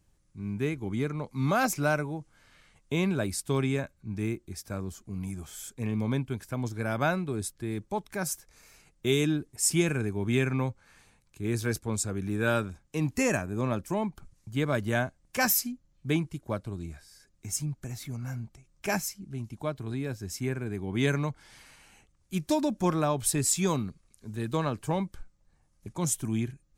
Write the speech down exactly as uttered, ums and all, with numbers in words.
de gobierno más largo en la historia de Estados Unidos. En el momento en que estamos grabando este podcast, el cierre de gobierno, que es responsabilidad entera de Donald Trump, lleva ya casi veinticuatro días. Es impresionante, casi veinticuatro días de cierre de gobierno, y todo por la obsesión de Donald Trump de construir